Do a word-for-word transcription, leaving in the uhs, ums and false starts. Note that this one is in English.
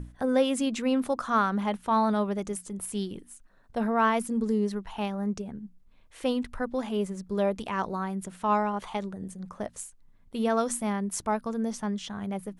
A lazy, dreamful calm had fallen over the distant seas. The horizon blues were pale and dim. Faint purple hazes blurred the outlines of far-off headlands and cliffs. The yellow sand sparkled in the sunshine as if